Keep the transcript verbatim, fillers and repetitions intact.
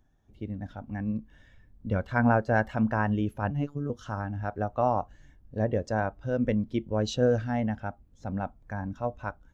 ทีนึงนะครับงั้นเดี๋ยวทางเราจะทำการรีฟันให้คุณลูกค้านะครับแล้วก็แล้วเดี๋ยวจะเพิ่มเป็นกิฟต์วอเชอร์ให้นะครับสำหรับการเข้าพัก